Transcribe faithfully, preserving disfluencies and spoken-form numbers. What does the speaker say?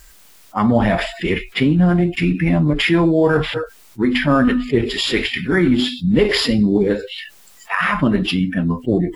I'm going to have fifteen hundred G P M of chill water returned at fifty-six degrees, mixing with five hundred G P M of forty